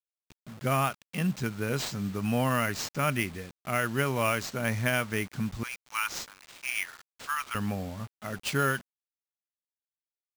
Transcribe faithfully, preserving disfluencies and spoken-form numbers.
got into this and the more I studied it, I realized I have a complete lesson here. Furthermore, our church